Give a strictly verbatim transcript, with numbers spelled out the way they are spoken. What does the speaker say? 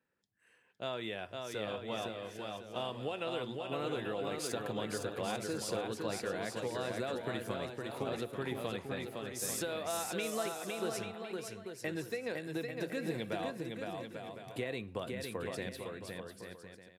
Oh yeah. Oh so, yeah. Well, so, well. Um, one other, um, one, one other girl like stuck them under her glasses, so it looked like her actual eyes. That was pretty funny. That was a pretty funny thing. So uh, I mean, like, I mean, listen, listen. And the thing, and the, the good thing about, the good thing about getting buttons, for example, for example.